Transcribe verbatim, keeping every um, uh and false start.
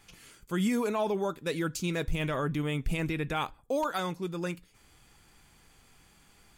For you and all the work that your team at Panda are doing, pandata dot org, I'll include the link